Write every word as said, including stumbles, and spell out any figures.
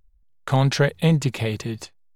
contraindicated.